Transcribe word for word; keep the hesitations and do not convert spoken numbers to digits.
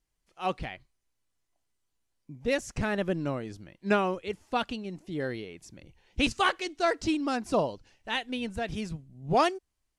Okay. This kind of annoys me. No, it fucking infuriates me. He's fucking thirteen months old. That means that he's one